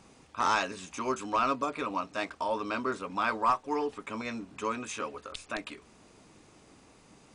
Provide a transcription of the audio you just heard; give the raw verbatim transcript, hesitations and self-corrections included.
Hi, this is George from Rhino Bucket. I want to thank all the members of My Rock World for coming and joining the show with us. Thank you.